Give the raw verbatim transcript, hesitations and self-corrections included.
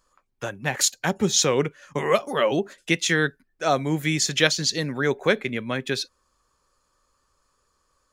the next episode. Ruh-roh. Get your uh, movie suggestions in real quick, and you might just